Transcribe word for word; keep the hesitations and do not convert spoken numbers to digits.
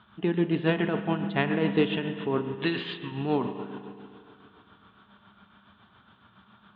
Duly decided upon channelization for this mode.